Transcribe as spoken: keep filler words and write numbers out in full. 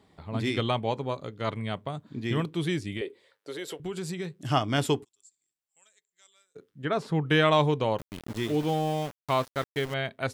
ਹਾਲਾਂਕਿ ਗੱਲਾਂ ਬਹੁਤ ਕਰਨੀਆਂ ਆਪਾਂ। ਹੁਣ ਤੁਸੀਂ ਸੀਗੇ, ਤੁਸੀਂ ਸੁੱਪੂ 'ਚ ਸੀਗੇ? ਹਾਂ, ਮੈਂ ਸੁੱਪੂ। ਹੁਣ ਇੱਕ ਗੱਲ, ਜਿਹੜਾ ਸੋਡੇ ਵਾਲਾ ਉਹ ਦੌਰ ਸੀ, ਉਦੋਂ ਖਾਸ ਕਰਕੇ ਮੈਂ ਇਸ